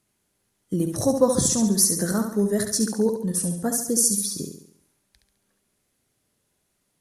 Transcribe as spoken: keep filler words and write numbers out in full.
Les proportions de ces drapeaux verticaux ne sont pas spécifiées.